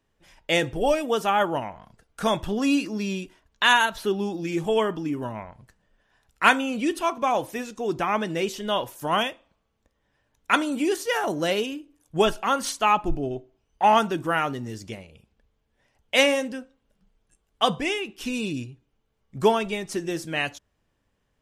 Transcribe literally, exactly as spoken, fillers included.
And boy, was I wrong. Completely, absolutely, horribly wrong. I mean, you talk about physical domination up front. I mean, U C L A was unstoppable on the ground in this game. And a big key going into this match,